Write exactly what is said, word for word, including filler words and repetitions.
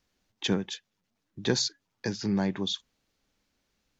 church, just as the night was